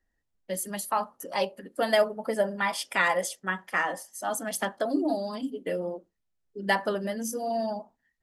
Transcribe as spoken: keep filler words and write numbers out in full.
Assim, mas falta. Aí quando é alguma coisa mais cara, tipo uma casa, nossa, mas tá tão longe, deu. Dá pelo menos um.